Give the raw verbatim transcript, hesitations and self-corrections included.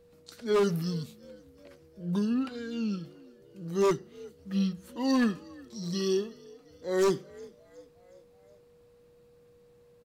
seven grade, but before that, I